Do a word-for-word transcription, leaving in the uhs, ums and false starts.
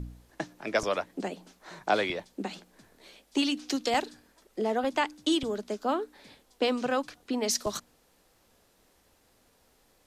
Hankazora. Bai. Alegia. Bai. Tilly Tuter, laurogeita hiru urteko Pembroke Pinesko